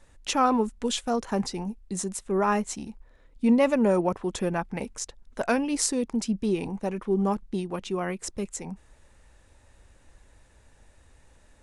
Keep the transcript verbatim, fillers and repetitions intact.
Charm of bushveld hunting is its variety. You never know what will turn up next, the only certainty being that it will not be what you are expecting.